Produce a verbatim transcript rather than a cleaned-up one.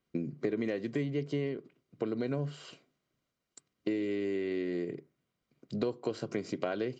Mm, Pero mira, yo te diría que por lo menos eh, dos cosas principales